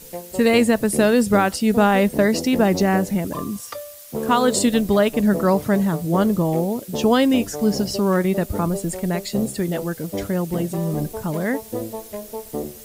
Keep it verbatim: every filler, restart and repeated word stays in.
Today's episode is brought to you by Thirsty by Jazz Hammonds. College student Blake and her girlfriend have one goal: join the exclusive sorority that promises connections to a network of trailblazing women of color.